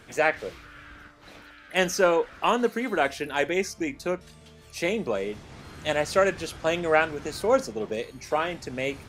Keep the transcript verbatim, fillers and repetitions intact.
Exactly. And so on the pre-production, I basically took Chainblade and I started just playing around with his swords a little bit and trying to make